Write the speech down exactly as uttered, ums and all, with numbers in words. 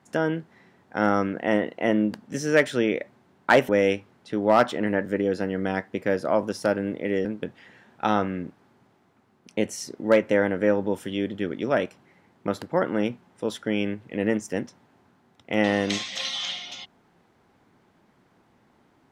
done. Um, and, and this is actually a way to watch internet videos on your Mac, because all of a sudden it is, but um, it's right there and available for you to do what you like. Most importantly, full screen in an instant. And